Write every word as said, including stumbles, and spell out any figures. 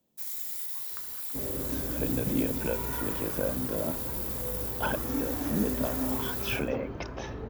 Findet ihr plötzliches Ende, als es Mitternacht schlägt.